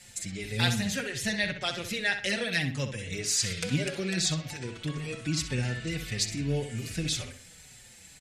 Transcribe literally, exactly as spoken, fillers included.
Ascensores Cener patrocina Herrera en COPE. Es el miércoles once de octubre, víspera de festivo, luce el sol.